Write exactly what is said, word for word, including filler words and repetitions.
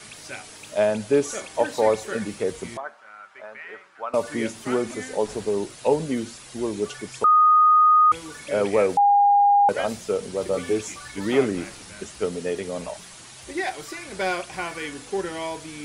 And this, of course, indicates a bug. And if one of these tools is also the only tool which could solve uh, well, it's uncertain whether this really is terminating or not. But yeah, I was saying about how they recorded all the